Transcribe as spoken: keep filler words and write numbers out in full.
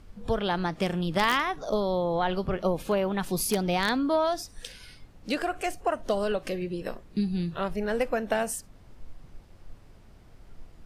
por la maternidad o algo por, o fue una fusión de ambos? Yo creo que es por todo lo que he vivido. Uh-huh. A final de cuentas,